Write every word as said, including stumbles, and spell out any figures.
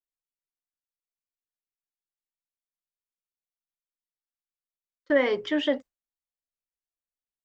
对，就是